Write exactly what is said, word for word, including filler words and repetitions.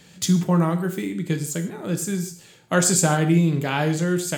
to pornography, because it's like, no, this is our society and guys are